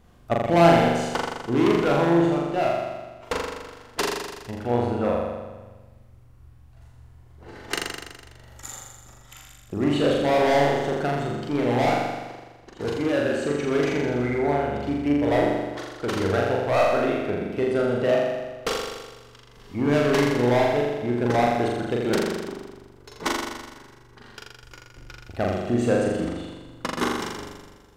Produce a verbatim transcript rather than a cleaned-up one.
Apply it. Leave the hose hooked up. And close the door. The recessed model also comes with a key and a lock. So if you have a situation where you wanted to keep people out, could be a rental property, could be kids on the deck, you have a reason to lock it, you can lock this particular. It comes with two sets of keys.